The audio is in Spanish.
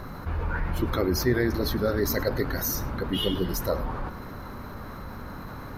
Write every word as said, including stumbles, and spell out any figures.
Su cabecera es la ciudad de Zacatecas, capital del estado.